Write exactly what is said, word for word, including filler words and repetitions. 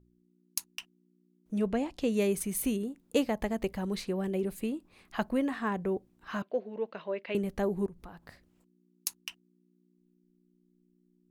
Nyũmba ya K I C C ĩ gatagatĩ ka mũciĩ wa Nairobi hakuhĩ na handũ ha kũhurũka hoĩkaine ta Uhuru Park.